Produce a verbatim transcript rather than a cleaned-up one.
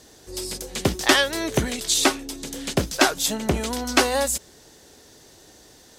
and preach about your new mess.